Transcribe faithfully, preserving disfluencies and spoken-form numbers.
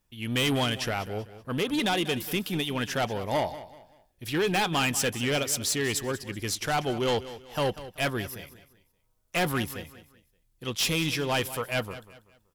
you may want to travel, or maybe you're not even thinking that you want to travel at all. If you're in that mindset, then you got some serious work to do, because travel will help everything. Everything. It'll change your life forever.